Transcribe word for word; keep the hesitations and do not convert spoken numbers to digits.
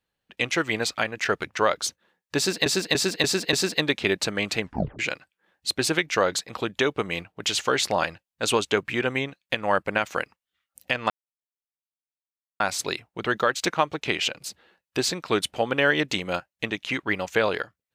intravenous inotropic drugs. This is, this, is, this, is, this, is, this is indicated to maintain perfusion. Specific drugs include dopamine, which is first line, as well as dobutamine and norepinephrine. And lastly, with regards to complications, this includes pulmonary edema and acute renal failure.